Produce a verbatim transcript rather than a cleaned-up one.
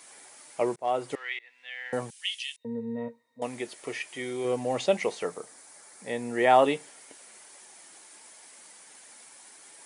a repository in their region, and then that one gets pushed to a more central server. In reality,